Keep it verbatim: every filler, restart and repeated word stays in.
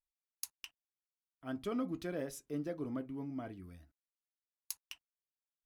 Antonio Guterres en jagoro maduong' mar U N.